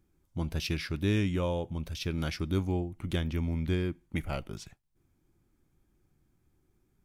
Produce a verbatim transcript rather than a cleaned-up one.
منتشر شده یا منتشر نشده و تو گنج مونده میپردازه.